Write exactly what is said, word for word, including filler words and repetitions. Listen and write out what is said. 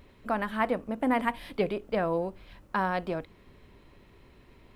ก่อนนะคะเดี๋ยวไม่เป็นไรท่านเดี๋ยวเดี๋ยวเดี๋ยว